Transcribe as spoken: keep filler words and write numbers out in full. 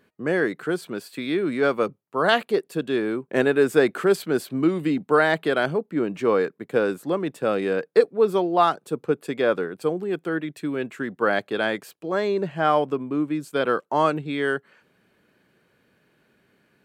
Merry Christmas to you. You have a bracket to do, and it is a Christmas movie bracket. I hope you enjoy it because, let me tell you, it was a lot to put together. It's only a thirty-two entry bracket. I explain how the movies that are on here